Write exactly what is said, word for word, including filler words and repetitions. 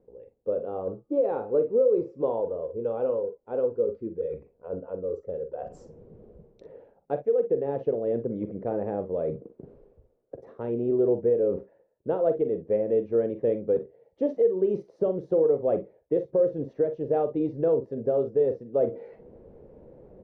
But um, yeah, like really small though. You know, I don't I don't go too big on, on those kind of bets. I feel like the national anthem, you can kind of have like a tiny little bit of, not like an advantage or anything, but just at least some sort of like, this person stretches out these notes and does this. Like,